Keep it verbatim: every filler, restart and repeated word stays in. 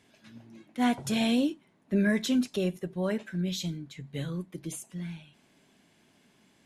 That day, the merchant gave the boy permission to build the display.